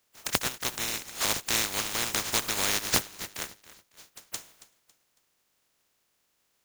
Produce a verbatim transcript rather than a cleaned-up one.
Still to be of the one mind before the violence and metal.